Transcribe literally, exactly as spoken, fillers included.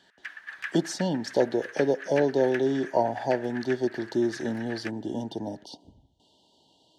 It seems that the elderly are having difficulties in using the Internet.